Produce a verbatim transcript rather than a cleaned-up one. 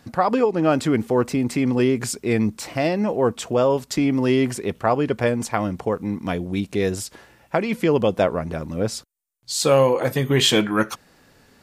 Probably holding on to in fourteen-team leagues. In ten or twelve-team leagues, it probably depends how important my week is. How do you feel about that rundown, Lewis? So I think we should rec-